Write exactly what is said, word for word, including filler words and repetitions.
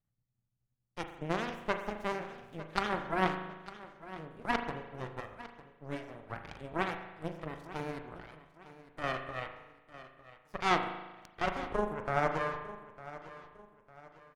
It's nice for sometimes you kind of run, kind of run, you run a little bit, reason right, you run, misunderstand right. Uh, uh, uh, uh, so, um, I think overall,